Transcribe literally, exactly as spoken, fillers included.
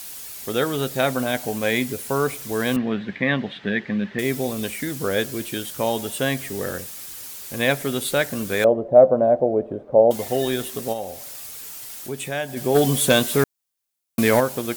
For there was a tabernacle made, the first wherein was the candlestick, and the table, and the shewbread, which is called the sanctuary. And after the second veil, the tabernacle which is called the holiest of all, which had the golden censer, and the ark of the